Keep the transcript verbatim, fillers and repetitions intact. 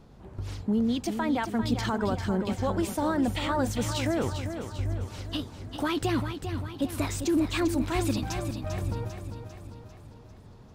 We need to find out from Kitagawa-kun if what we saw in the palace was true. Hey, quiet down. It's that student council president.